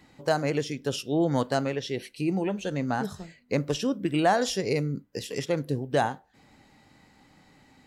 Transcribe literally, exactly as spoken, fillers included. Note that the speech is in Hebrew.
אותם אלה שהתעשרו, מאותם אלה שהחכימו, לא משנה מה, נכון. הם פשוט בגלל שהם, יש להם תהודה,